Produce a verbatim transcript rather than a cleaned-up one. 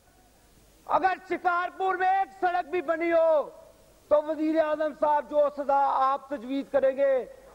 अगर शिकारपुर में एक सड़क भी बनी हो तो वजीर आजम साहब जो सजा आप तजवीज करेंगे